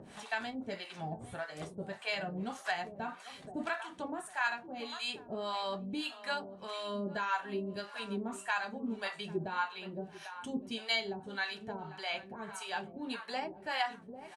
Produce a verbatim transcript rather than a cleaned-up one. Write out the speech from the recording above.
praticamente ve li mostro adesso perché erano in offerta, soprattutto mascara quelli uh, Big uh, Darling, quindi mascara volume Big Darling, tutti nella tonalità black, anzi alcuni black e